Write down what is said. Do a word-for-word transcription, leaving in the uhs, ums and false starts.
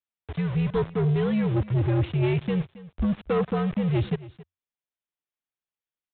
Two people familiar with negotiations who spoke on conditions.